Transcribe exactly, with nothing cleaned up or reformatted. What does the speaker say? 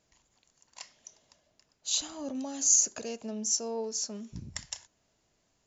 шаурма с секретным соусом